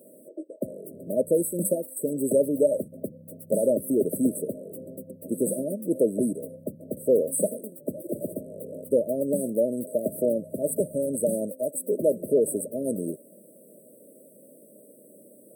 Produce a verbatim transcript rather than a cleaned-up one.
My placing check changes every day, but I don't fear the future, because I'm with a leader, Foresight. Their online learning platform has the hands-on, expert-led courses I need